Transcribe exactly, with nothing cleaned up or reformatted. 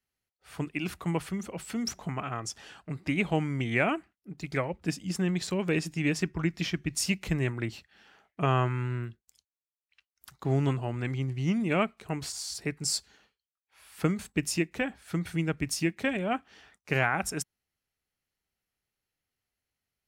von elf Komma fünf auf fünf Komma eins. Und die haben mehr, und ich glaube, das ist nämlich so, weil sie diverse politische Bezirke nämlich ähm, gewonnen haben. Nämlich in Wien, ja, hätten es fünf Bezirke, fünf Wiener Bezirke, ja. Graz, es